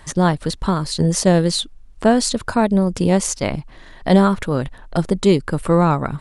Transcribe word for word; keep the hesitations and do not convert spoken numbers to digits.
His life was passed in the service first of Cardinal d'Este and afterward of the Duke of Ferrara.